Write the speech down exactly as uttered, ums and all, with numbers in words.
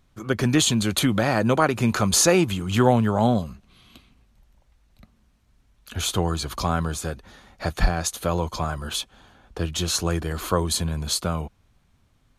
the conditions are too bad. Nobody can come save you. You're on your own. There's stories of climbers that have passed fellow climbers that just lay there frozen in the snow.